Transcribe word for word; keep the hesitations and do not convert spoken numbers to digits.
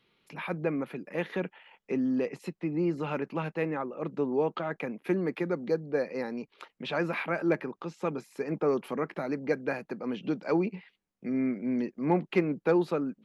لحد ما في الاخر ال- الست دي ظهرت لها تاني على ارض الواقع. كان فيلم كده بجد يعني. مش عايز احرق لك القصة، بس انت لو اتفرجت عليه بجد هتبقى مشدود قوي. م- م- ممكن توصل